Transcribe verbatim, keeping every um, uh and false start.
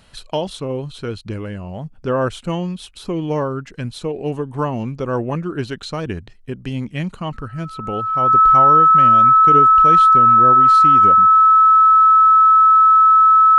Also, says De Leon, there are stones so large and so overgrown that our wonder is excited, it being incomprehensible how the power of man could have placed them where we see them.